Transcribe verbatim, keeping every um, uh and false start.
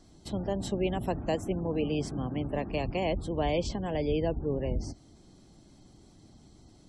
Són tan sovint afectats d'immobilisme, mentre que aquests obeeixen a la llei del progrés.